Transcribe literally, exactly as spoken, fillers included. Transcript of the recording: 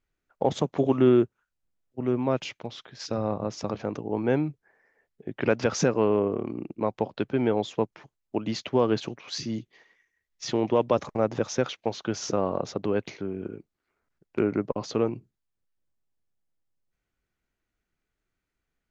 Enfin, pour le, pour le match, je pense que ça, ça reviendra au même, et que l'adversaire euh, m'importe peu, mais en soi, pour, pour l'histoire et surtout si, si on doit battre un adversaire, je pense que ça, ça doit être le, le, le Barcelone.